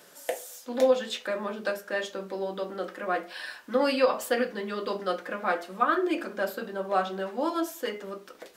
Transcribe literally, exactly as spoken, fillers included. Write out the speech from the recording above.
с ложечкой, можно так сказать, чтобы было удобно открывать. Но ее абсолютно неудобно открывать в ванной, когда особенно влажные волосы. Это вот